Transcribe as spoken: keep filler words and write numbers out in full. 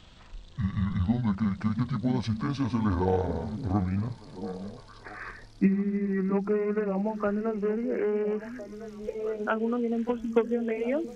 ¿Y, y dónde, qué, qué, qué tipo de asistencia se les da, Romina? Y lo que le damos acá en el albergue es, algunos vienen por su propio medio,